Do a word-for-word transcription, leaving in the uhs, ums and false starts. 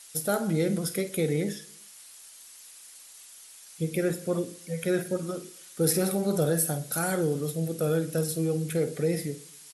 Están bien, ¿vos qué querés? ¿Qué querés por, qué querés por, lo- pues que los computadores están caros, los computadores ahorita han subido mucho de precio.